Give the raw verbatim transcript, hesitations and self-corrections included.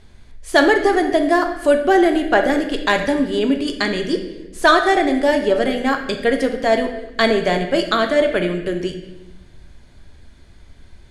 సమర్థవంతంగా ఫుట్బాల్ అనే పదానికి అర్థం ఏమిటి అనేది సాధారణంగా ఎవరైనా ఎక్కడ చెబుతారు అనే దానిపై ఆధారపడి ఉంటుంది.